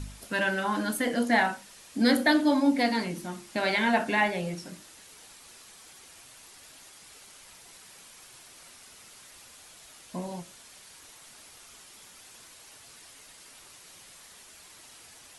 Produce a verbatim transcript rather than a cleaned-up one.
Pero no, no sé, o sea, no es tan común que hagan eso, que vayan a la playa y eso. Oh.